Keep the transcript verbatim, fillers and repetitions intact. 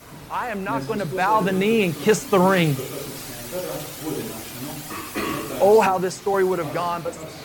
I am not going to bow the knee and kiss the ring. Oh, how this story would have gone, but